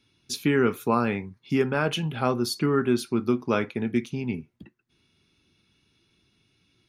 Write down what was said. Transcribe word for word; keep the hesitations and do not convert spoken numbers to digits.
his fear of flying, he imagined how the stewardess would look like in a bikini.